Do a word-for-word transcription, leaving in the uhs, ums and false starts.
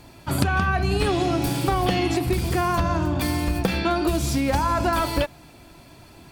Passarinho não hei de ficar angustiada.